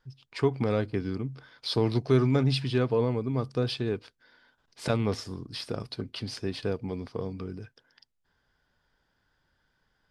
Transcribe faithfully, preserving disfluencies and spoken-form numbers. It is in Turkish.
Çok merak ediyorum. Sorduklarımdan hiçbir cevap alamadım. Hatta şey hep sen nasıl işte atıyorum kimseye şey yapmadın falan böyle.